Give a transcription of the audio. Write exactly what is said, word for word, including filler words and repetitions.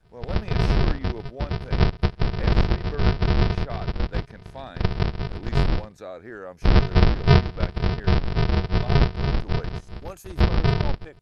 Well, let me assure you of one thing. Every bird that we shot that they can find, at least the ones out here, I'm sure there'll be a few back in here, will not go to waste. Once these birds are all picked